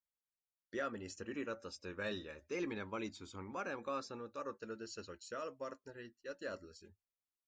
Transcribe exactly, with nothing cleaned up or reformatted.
Peaminister Jüri Ratas tõi välja, et eelmine valitsus on varem kaasanud aruteludesse sotsiaalpartnereid ja teadlasi.